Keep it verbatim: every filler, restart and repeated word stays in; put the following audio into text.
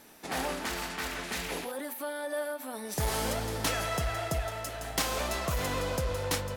What if our love runs out?